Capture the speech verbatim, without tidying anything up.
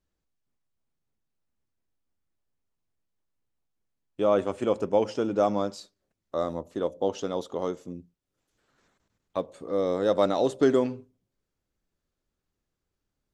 Ja, ich war viel auf der Baustelle damals, ähm, habe viel auf Baustellen ausgeholfen, hab, äh, ja, war eine Ausbildung.